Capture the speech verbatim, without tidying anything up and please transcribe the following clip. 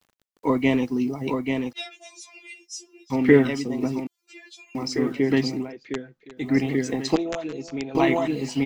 organically, like organic, pure, everything. So like, pure, basically like pure ingredients. And twenty-one is meaning like is meaning